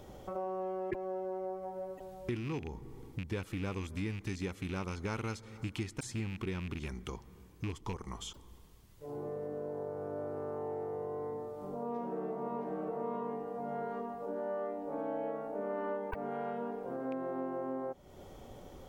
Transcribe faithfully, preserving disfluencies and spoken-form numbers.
El lobo, de afilados dientes y afiladas garras y que está siempre hambriento. Los cornos.